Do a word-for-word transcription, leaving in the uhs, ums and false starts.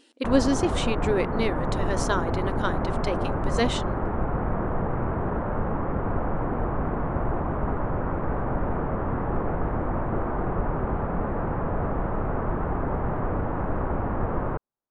It was as if she drew it nearer to her side in a kind of taking possession.